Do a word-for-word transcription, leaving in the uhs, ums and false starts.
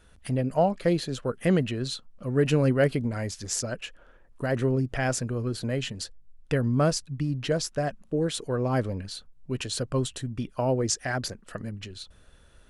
and in all cases where images, originally recognized as such, gradually pass into hallucinations, there must be just that force or liveliness, which is supposed to be always absent from images.